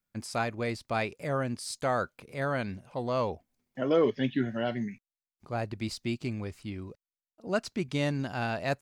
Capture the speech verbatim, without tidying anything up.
and Sideways by Aaron Stark. Aaron, hello. Hello. Thank you for having me. Glad to be speaking with you. Let's begin uh, at